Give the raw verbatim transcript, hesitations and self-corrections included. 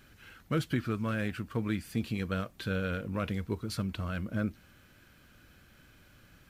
Most people of my age were probably thinking about uh, writing a book at some time, and